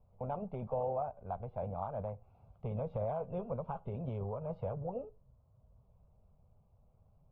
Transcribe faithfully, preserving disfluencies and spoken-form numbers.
Con nấm trico á, là cái sợi nhỏ này đây, thì nó sẽ, nếu mà nó phát triển nhiều á, nó sẽ quấn